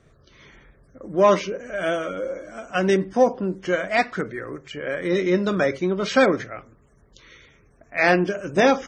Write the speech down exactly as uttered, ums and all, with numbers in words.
was uh, an important uh, attribute uh, in the making of a soldier. And therefore